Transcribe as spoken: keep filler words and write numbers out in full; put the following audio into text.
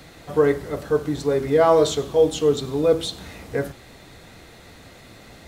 Outbreak of herpes labialis or cold sores of the lips. If